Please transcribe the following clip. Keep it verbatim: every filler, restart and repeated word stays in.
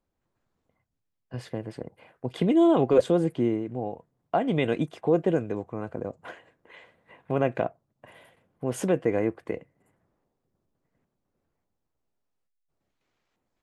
確かに確かに。もう君の名は僕は正直、もうアニメの域超えてるんで、僕の中では。もうなんか、もうすべてが良くて。